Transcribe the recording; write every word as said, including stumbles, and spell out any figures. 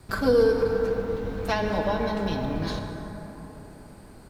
คือการบอกว่ามันเหม็นนะ